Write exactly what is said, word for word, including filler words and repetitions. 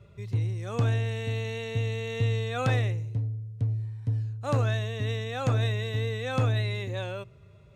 Away, away, away, away, away.